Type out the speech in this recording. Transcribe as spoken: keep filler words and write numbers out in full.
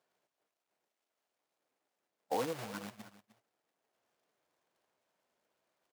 Ủa nhưng mà